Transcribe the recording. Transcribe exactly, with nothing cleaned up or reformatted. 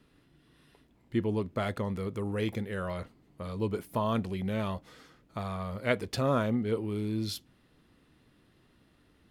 People look back on the, the Reagan era uh, a little bit fondly now. Uh, at the time, it was